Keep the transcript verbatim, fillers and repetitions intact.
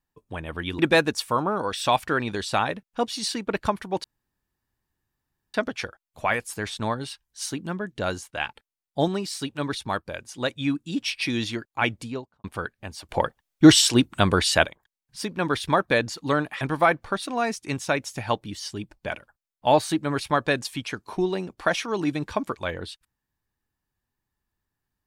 Whenever you need a bed that's firmer or softer on either side, helps you sleep at a comfortable t- temperature, quiets their snores, Sleep Number does that. Only Sleep Number smart beds let you each choose your ideal comfort and support, your Sleep Number setting. Sleep Number smart beds learn and provide personalized insights to help you sleep better. All Sleep Number smart beds feature cooling, pressure-relieving comfort layers